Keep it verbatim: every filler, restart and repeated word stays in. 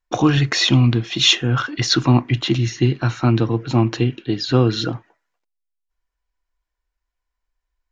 La projection de Fischer est souvent utilisée afin de représenter les oses.